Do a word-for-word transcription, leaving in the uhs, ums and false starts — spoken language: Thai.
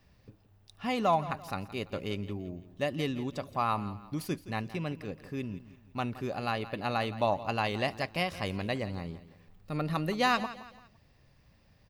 ให้ลองหัดสังเกตตัวเองดูและเรียนรู้จากความรู้สึกนั้นที่มันเกิดขึ้นมันคืออะไรเป็นอะไรบอกอะไรและจะแก้ไขมันได้ยังไงแต่มันทำได้ยากมาก